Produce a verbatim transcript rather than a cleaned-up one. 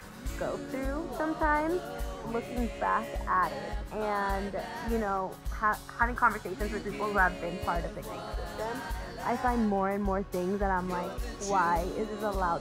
go through sometimes, looking back at it, and you know, ha having conversations with people who have been part of the gang system, I find more and more things that I'm like, why is this allowed